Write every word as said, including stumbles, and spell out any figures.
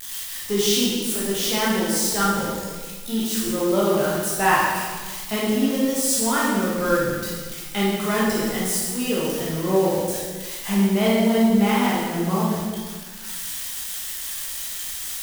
The sheep for the shambles stumbled, each with a load on its back, and even the swine were burdened, and grunted and squealed and rolled, and men went mad in a moment.